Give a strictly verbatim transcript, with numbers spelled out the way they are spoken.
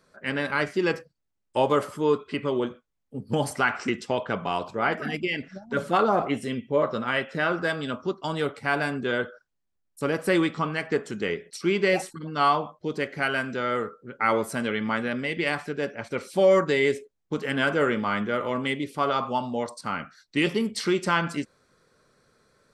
And I feel that over food, people will most likely talk about, right? And again, the follow-up is important. I tell them, you know, put on your calendar. So let's say we connected today. Three days from now, put a calendar. I will send a reminder. And maybe after that, after four days, put another reminder, or maybe follow up one more time. Do you think three times is